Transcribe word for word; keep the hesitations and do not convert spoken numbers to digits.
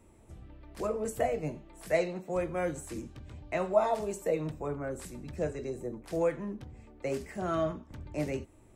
What we're saving? Saving for emergency. And why are we saving for emergency? Because it is important. They come and they